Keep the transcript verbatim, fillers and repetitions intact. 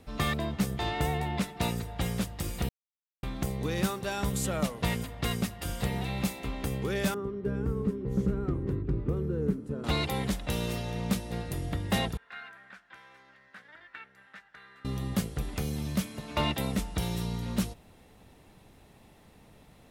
Way on down south, way on down south, London town.